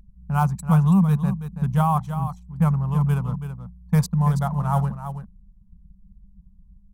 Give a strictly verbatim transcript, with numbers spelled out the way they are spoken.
And I was explaining a little bit that to Josh, was telling him a little bit of a testimony about when I went